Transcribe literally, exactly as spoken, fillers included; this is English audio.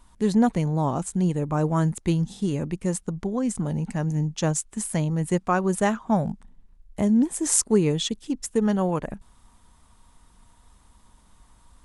There's nothing lost, neither, by one's being here, because the boys' money comes in just the same as if I was at home, and Missus Squeers, she keeps them in order.